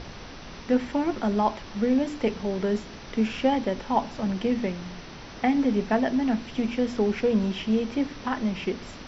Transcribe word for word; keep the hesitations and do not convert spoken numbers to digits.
The forum allowed various stakeholders to share their thoughts on giving and the development of future social initiative partnerships.